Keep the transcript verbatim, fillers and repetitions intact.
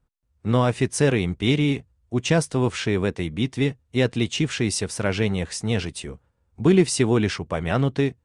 Но офицеры империи, участвовавшие в этой битве и отличившиеся в сражениях с нежитью, были всего лишь упомянуты,